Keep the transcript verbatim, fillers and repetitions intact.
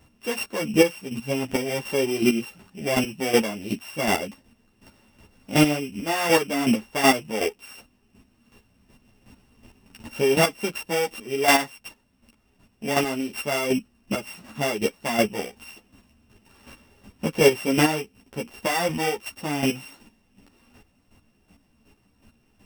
Just for this example, we'll say we use one volt on each side. And now we're down to five volts. So we had six volts, we lost one on each side. That's how I get five volts. Okay, so now I put five volts times